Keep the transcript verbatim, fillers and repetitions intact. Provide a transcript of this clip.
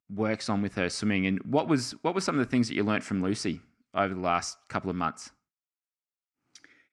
works on with her swimming. And what was what were some of the things that you learnt from Lucy over the last couple of months?